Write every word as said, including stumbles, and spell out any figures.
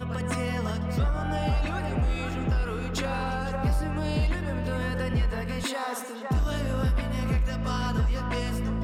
поделок. Сломанные люди, мы ищем вторую часть. Если мы любим, то это не так и часто. Ты ловила меня, когда падал я в бездну.